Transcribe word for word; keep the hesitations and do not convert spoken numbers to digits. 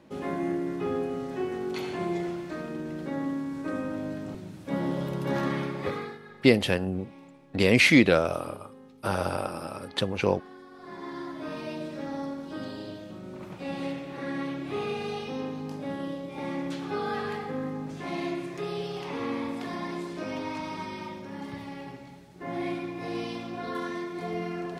变成连续的呃怎么说